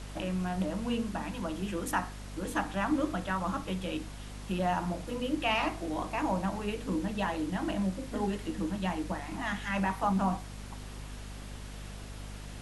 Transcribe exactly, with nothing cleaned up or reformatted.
em để nguyên bản như vậy, chỉ rửa sạch rửa sạch ráo nước mà cho vào hấp cho chị. Thì một cái miếng cá của cá hồi Na Uy thường nó dày, nếu mà em mua cút đuôi thì thường nó dày khoảng hai ba phân thôi.